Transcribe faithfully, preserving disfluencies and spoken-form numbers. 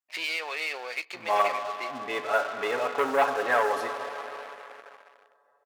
في إيه وإيه، هو إيه كمية ما الجمدان دي؟ بيبقى بيبقى كل واحدة ليها وظيفة.